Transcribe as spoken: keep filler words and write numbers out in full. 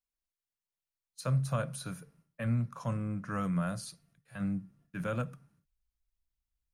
Some types of enchondromas can develop